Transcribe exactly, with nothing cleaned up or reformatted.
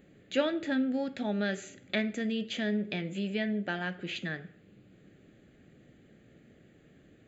John Turnbull Thomas, Anthony Chen and Vivian Balakrishnan.